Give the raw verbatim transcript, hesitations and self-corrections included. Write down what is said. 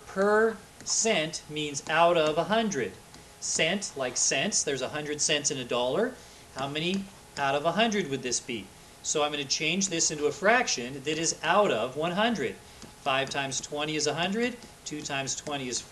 Per cent means out of a hundred. Cent, like cents, there's a hundred cents in a dollar. How many out of a hundred would this be? So I'm going to change this into a fraction that is out of one hundred. five times twenty is one hundred. two times twenty is